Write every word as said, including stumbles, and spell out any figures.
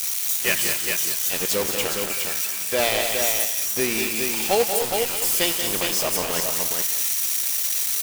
Yes, yes, yes. And it's overturned. It's overturned. That, that the, the whole, whole thinking to myself, I'm like, I'm like,